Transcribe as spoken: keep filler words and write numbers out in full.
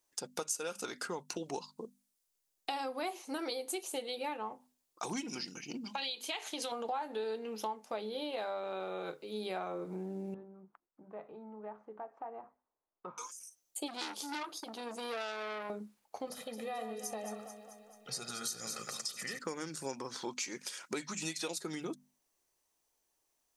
T'as pas de salaire, t'avais que un pourboire, quoi. Euh, ouais, non, mais tu sais que c'est légal, hein. Ah oui, moi j'imagine. Enfin, les théâtres, ils ont le droit de nous employer euh, et euh, ils nous versaient pas de salaire. C'est les clients qui devaient euh, contribuer à notre salaire. Ça devait être un peu particulier quand même. Enfin, bah, ok. Bah écoute, une expérience comme une autre.